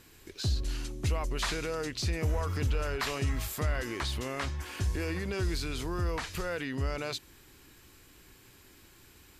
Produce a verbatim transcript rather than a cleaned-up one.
Dropping shit every ten working days on you faggots, man. Yeah, you niggas is real petty, man. That's